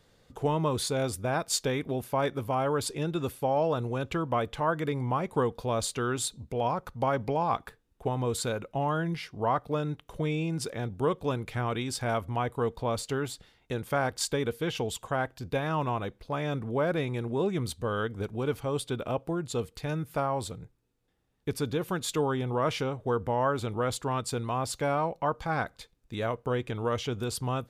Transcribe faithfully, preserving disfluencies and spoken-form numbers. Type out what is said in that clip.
Cuomo says that state will fight the virus into the fall and winter by targeting microclusters block by block. Cuomo said Orange, Rockland, Queens, and Brooklyn counties have microclusters. In fact, state officials cracked down on a planned wedding in Williamsburg that would have hosted upwards of ten thousand. It's a different story in Russia, where bars and restaurants in Moscow are packed. The outbreak in Russia this month